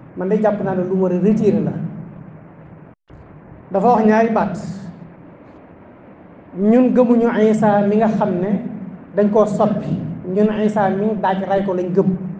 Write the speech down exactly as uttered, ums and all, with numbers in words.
man day jàpp naa ne lu war a retiré la dafa wax ñaari baat ñun gëmuñu Isa mi nga xam ne dañ koo soppi ñun Isa mi daaj ray ko lañ gëm